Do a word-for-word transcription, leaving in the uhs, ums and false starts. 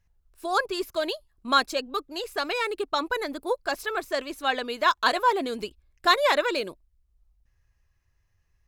Phone తీసుకొని మా చెక్బుక్ని సమయానికి పంపనందుకు కస్టమర్ సర్వీస్ వాళ్ళ మీద అరవాలని ఉంది కానీ అరవలేను.